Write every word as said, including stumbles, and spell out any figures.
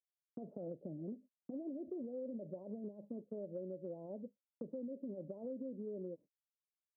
of Hurricane, and then hit the road in the Broadway National Tour of Les Miserables before making her Broadway debut in the